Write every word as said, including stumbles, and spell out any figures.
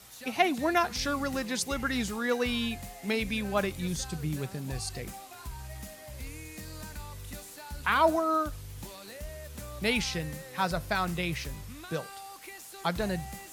hey, we're not sure religious liberty is really maybe what it used to be within this state. Our nation has a foundation built. I've done a